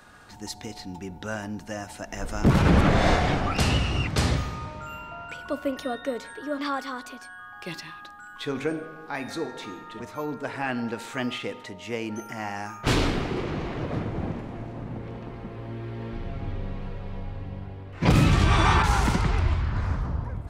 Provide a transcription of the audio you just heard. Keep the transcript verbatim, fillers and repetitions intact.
to this pit and be burned there forever? People think you are good, but you are hard-hearted. Get out. Children, I exhort you to withhold the hand of friendship to Jane Eyre.